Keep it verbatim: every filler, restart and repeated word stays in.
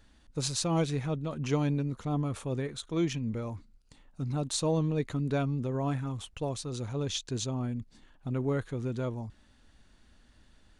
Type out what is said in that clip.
The Society had not joined in the clamour for the Exclusion Bill, and had solemnly condemned the Rye House plot as a hellish design and a work of the devil.